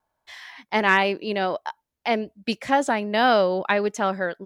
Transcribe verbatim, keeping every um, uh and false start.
And I, you know, and because I know, I would tell her,